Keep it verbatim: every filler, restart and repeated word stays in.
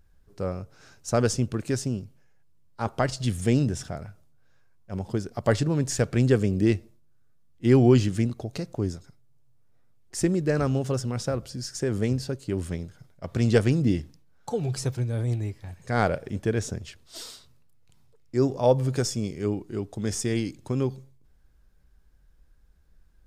Tá, sabe assim, porque assim, a parte de vendas, cara, é uma coisa... A partir do momento que você aprende a vender, eu hoje vendo qualquer coisa, cara. Que você me der na mão e fala assim, Marcelo, preciso que você venda isso aqui. Eu vendo, cara. Aprendi a vender. Como que você aprendeu a vender, cara? Cara, interessante. Eu, óbvio que assim, eu, eu comecei... Quando eu...